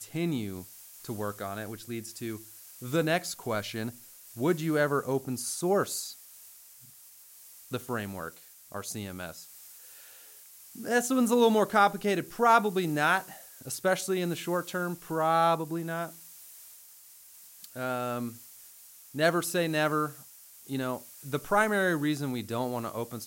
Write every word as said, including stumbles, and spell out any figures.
continue to work on it, which leads to the next question. Would you ever open source the framework, our C M S? This one's a little more complicated. Probably not, especially in the short term. Probably not. Um, never say never. You know, the primary reason we don't want to open